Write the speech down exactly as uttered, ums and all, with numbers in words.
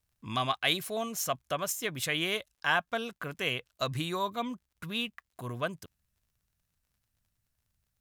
मम ऐफोन् सप्तमस्य विषये आपल् कृते अभियोगं ट्वीट् कुर्वन्तु।